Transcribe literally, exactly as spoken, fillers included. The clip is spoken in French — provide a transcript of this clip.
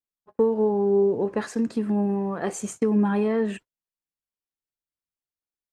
Rapport aux aux personnes qui vont assister au mariage.